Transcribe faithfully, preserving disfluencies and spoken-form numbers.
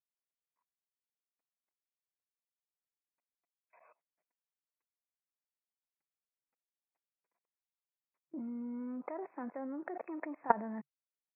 Hum, interessante, eu nunca tinha pensado nessa.